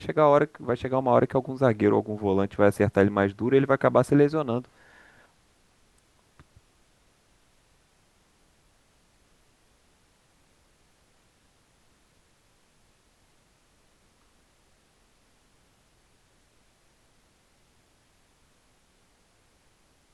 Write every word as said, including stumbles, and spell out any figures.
chegar a hora, que- vai chegar uma hora que algum zagueiro ou algum volante vai acertar ele mais duro e ele vai acabar se lesionando.